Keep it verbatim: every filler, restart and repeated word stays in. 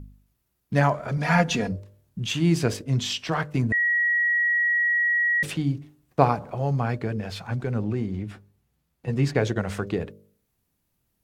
Now imagine Jesus instructing them. If he thought, oh my goodness, I'm going to leave, and these guys are going to forget.